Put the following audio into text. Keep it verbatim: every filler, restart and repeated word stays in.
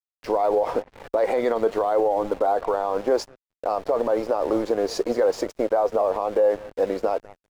drywall, like hanging on the drywall in the background. Just um, talking about he's not losing his, he's got a sixteen thousand dollar Hyundai, and he's not